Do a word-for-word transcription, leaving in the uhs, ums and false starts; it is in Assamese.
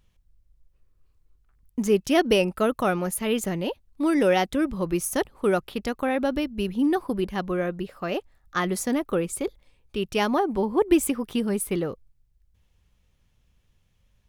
যেতিয়া বেংকৰ কৰ্মচাৰীজনে মোৰ ল'ৰাটোৰ ভৱিষ্যত সুৰক্ষিত কৰাৰ বাবে বিভিন্ন সুবিধাবোৰৰ বিষয়ে আলোচনা কৰিছিল তেতিয়া মই বহুত বেছি সুখী হৈছিলোঁ।